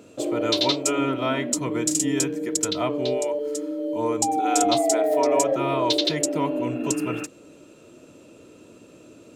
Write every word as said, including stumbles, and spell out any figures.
Bei der Runde, like, kommentiert, gebt ein Abo und äh, lasst mir ein Follow da auf TikTok und putzt meine